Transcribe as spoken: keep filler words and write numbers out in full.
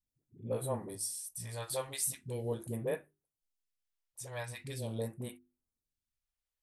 Los zombies. Si son zombies tipo Walking Dead, se me hace que son lenticos.